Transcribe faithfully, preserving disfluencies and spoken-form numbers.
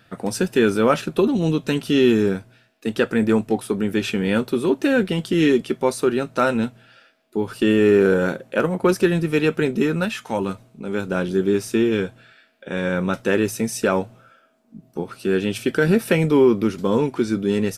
Com certeza. Eu acho que todo mundo tem que, tem que aprender um pouco sobre investimentos ou ter alguém que, que possa orientar, né? Porque era uma coisa que a gente deveria aprender na escola, na verdade. Deveria ser é, matéria essencial. Porque a gente fica refém do- dos bancos e do I N